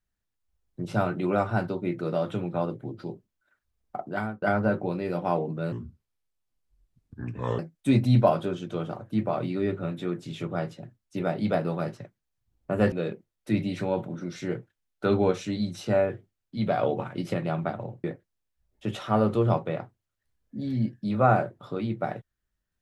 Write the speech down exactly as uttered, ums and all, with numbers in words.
你像流浪汉都可以得到这么高的补助，啊，然而然而在国内的话，我们最低保就是多少？低保一个月可能只有几十块钱，几百一百多块钱。那在这个最低生活补助是德国是一千一百欧吧，一千两百欧，对，这差了多少倍啊？一一万和一百